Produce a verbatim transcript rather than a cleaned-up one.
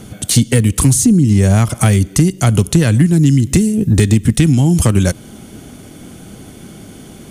qui est de trente-six milliards, a été adopté à l'unanimité des députés membres de la